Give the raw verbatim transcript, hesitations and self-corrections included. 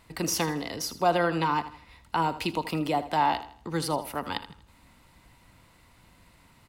concern is, whether or not uh, people can get that result from it.